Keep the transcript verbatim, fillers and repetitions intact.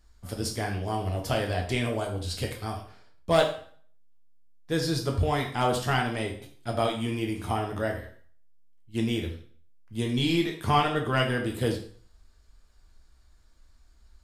for this game alone, and I'll tell you that. Dana White will just kick him out. But this is the point I was trying to make about you needing Conor McGregor. You need him. You need Conor McGregor because